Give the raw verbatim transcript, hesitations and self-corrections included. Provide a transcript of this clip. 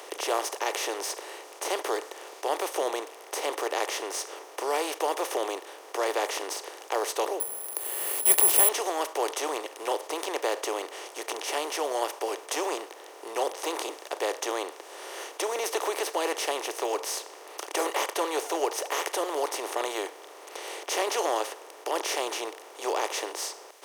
just actions. Temperate by performing temperate actions. Brave by performing brave actions. Aristotle. You can change your life by doing, not thinking about doing. You can change your life by doing, not thinking about doing. Doing is the quickest way to change your thoughts. Don't act on your thoughts, act on what's in front of you. Change your life by changing your actions.